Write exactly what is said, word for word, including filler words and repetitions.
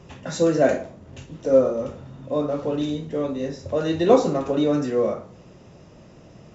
so it's like the oh Napoli draw this oh they they lost to Napoli one zero ah